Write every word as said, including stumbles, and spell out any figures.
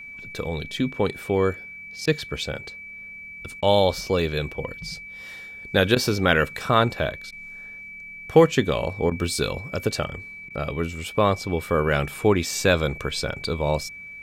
to only two point four six percent of all slave imports. Now, just as a matter of context, Portugal, or Brazil at the time, uh, was responsible for around forty-seven percent of all